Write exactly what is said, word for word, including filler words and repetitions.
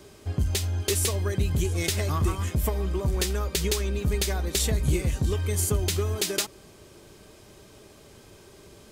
It's already getting hectic. Uh-huh. Phone blowing up, you ain't even gotta check it. Yeah. Looking so good that I